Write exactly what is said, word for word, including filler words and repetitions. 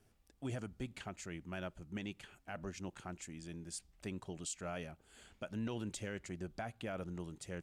we have a big country made up of many Aboriginal countries in this thing called Australia. But the Northern Territory, the backyard of the Northern Territory,